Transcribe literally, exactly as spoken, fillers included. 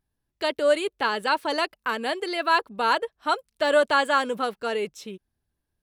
कटोरी ताजा फलक आनन्द लेबाक बाद हम तरोताजा अनुभव करैत छी।